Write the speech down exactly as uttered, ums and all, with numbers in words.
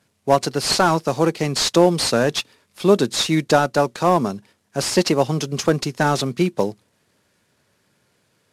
while to the south the hurricane storm surge flooded Ciudad del Carmen, a city of one hundred twenty thousand people.